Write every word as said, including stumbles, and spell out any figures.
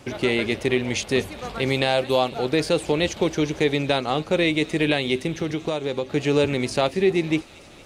Türkiye'ye getirilmişti. Emine Erdoğan, Odessa Soneczko Çocuk Evi'nden Ankara'ya getirilen yetim çocuklar ve bakıcılarını misafir edildik.